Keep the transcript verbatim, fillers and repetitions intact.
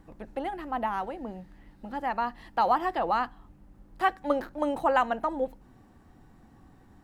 เป็นเรื่องธรรมดาเว้ยมึงมึงเข้าใจป่ะแต่ว่าถ้าเกิดว่าถ้ามึงมึงคนเรามันต้อง move